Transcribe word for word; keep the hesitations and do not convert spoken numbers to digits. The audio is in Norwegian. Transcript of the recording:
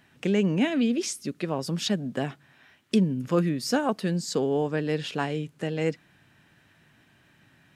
Ikke lenge, vi visste jo ikke hva som skjedde innenfor huset, at hun sov eller sleit eller...